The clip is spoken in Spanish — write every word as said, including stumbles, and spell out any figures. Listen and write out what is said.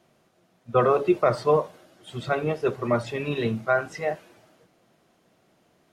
Dorothy pasó sus años de formación y la infancia